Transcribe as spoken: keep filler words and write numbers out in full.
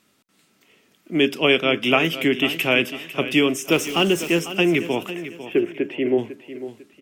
Mit eurer Gleichgültigkeit habt ihr uns das alles erst eingebrockt, schimpfte Timo.